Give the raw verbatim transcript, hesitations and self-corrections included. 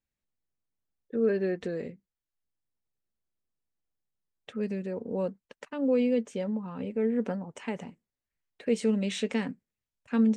对对对对对对，我看过一个节目，好像一个日本老太太退休了没事干，他们